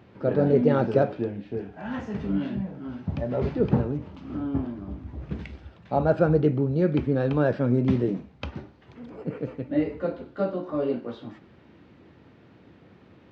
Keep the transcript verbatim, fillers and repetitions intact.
Quand on était en Cap. Ah, ça fait une Ah, bah oui, tout ça, oui. Ah, ma femme était bougnière, puis finalement, elle a changé d'idée. Mais quand, quand on travaillait le poisson chaud,